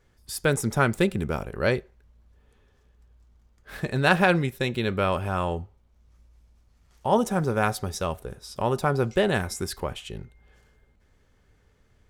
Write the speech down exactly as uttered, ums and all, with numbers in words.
spend some time thinking about it, right? And that had me thinking about how all the times I've asked myself this, all the times I've been asked this question,